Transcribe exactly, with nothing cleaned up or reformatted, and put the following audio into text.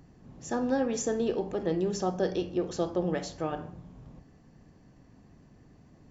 Sumner recently opened A New Salted Egg Yolk Sotong Restaurant